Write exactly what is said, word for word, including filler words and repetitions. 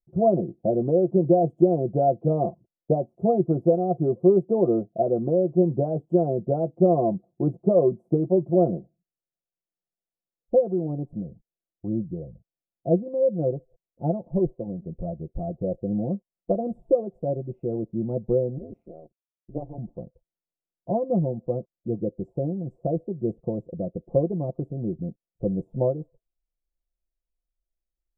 twenty at American Giant dot com. That's twenty percent off your first order at American Giant dot com with code Staple twenty. Hey everyone, it's me, Reed Gale. As you may have noticed, I don't host the Lincoln Project podcast anymore, but I'm so excited to share with you my brand new show, The Homefront. On The Homefront, you'll get the same incisive discourse about the pro-democracy movement from the smartest,